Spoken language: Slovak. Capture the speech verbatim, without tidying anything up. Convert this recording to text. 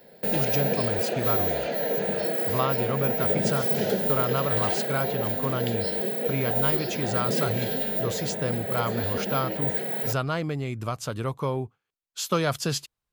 Už džentlmensky varuje. Vláde Roberta Fica, ktorá navrhla v skrátenom konaní prijať najväčšie zásahy do systému právneho štátu za najmenej dvadsať rokov, stoja v ceste